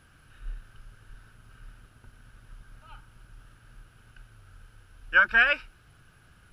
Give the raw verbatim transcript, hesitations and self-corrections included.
You okay?